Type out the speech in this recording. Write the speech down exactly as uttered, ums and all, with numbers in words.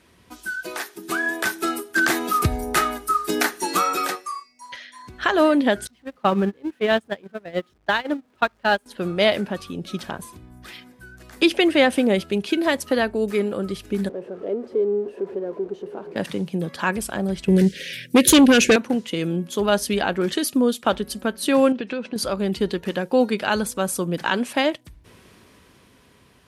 Hallo und herzlich willkommen in Feas naiver Welt, deinem Podcast für mehr Empathie in Kitas. Ich bin Fea Finger, ich bin Kindheitspädagogin und ich bin Referentin für pädagogische Fachkräfte in Kindertageseinrichtungen mit so ein paar Schwerpunktthemen, sowas wie Adultismus, Partizipation, bedürfnisorientierte Pädagogik, alles was so mit anfällt.